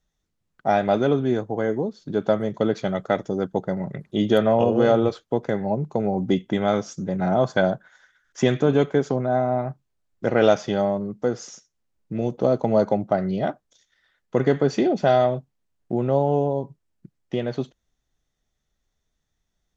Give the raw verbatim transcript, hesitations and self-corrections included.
Además de los videojuegos, yo también colecciono cartas de Pokémon y yo no veo a Oh, los Pokémon como víctimas de nada, o sea, siento yo que es una relación pues mutua como de compañía, porque pues sí, o sea, uno tiene sus